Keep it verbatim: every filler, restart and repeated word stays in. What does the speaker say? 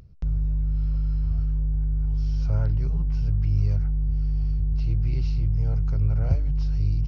салют сбер тебе семерка нравится или